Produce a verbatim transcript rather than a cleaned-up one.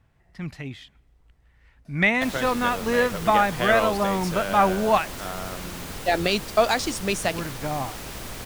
temptation. Man shall not live by bread alone, but by what? Um, yeah, May. Oh, actually, it's May second. Word of God.